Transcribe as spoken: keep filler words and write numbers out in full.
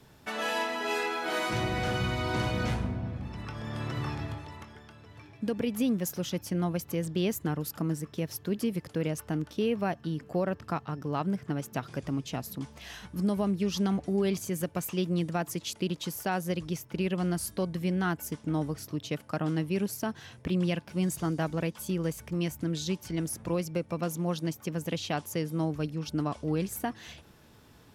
Добрый день, вы слушаете новости СБС на русском языке. В студии Виктория Станкеева и коротко о главных новостях к этому часу. В Новом Южном Уэльсе за последние двадцать четыре часа зарегистрировано сто двенадцать новых случаев коронавируса. Премьер Квинсленда обратилась к местным жителям с просьбой по возможности возвращаться из Нового Южного Уэльса